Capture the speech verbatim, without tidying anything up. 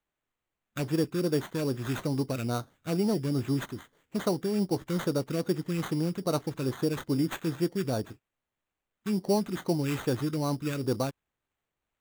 A diretora da Escola de Gestão do Paraná, Aline Albano Justus, ressaltou a importância da troca de conhecimento para fortalecer as políticas de equidade. Encontros como este ajudam a ampliar o debate